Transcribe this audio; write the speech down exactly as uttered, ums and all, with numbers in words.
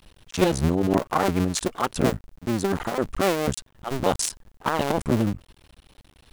She has no more arguments to utter. These are her prayers, and thus I offer them.